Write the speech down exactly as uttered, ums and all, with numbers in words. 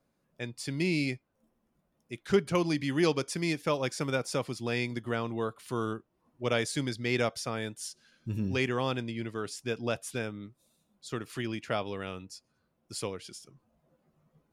And to me, it could totally be real, but to me, it felt like some of that stuff was laying the groundwork for what I assume is made up science mm-hmm. later on in the universe that lets them sort of freely travel around the solar system.